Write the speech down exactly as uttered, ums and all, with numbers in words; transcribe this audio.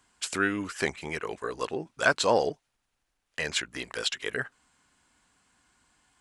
"Through thinking it over a little, that's all," answered the investigator.